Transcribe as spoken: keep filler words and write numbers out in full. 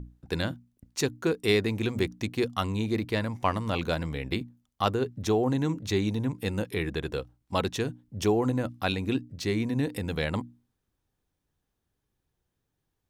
ത്തിന് ചെക്ക് ഏതെങ്കിലും വ്യക്തിക്ക് അംഗീകരിക്കാനും പണം നൽകാനും വേണ്ടി, അത് ജോണിനും ജെയിനിനും എന്ന് എഴുതരുത്, മറിച്ച് ജോണിന് അല്ലെങ്കിൽ ജെയിനിന് എന്ന് വേണം.